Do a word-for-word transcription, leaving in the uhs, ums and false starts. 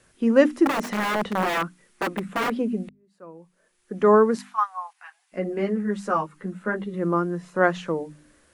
He lifted his hand to knock, but before he could do so, the door was flung open, and Min herself confronted him on the threshold.